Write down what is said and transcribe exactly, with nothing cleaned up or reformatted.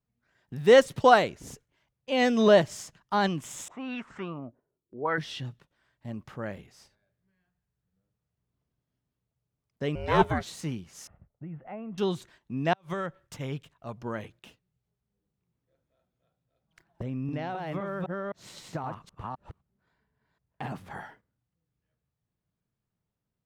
This place, endless, unceasing worship and praise. They never cease. These angels never take a break. They never stop, ever.